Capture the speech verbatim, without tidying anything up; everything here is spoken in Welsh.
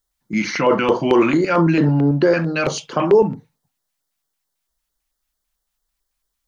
Isio dy holi am Lundain ers talwm.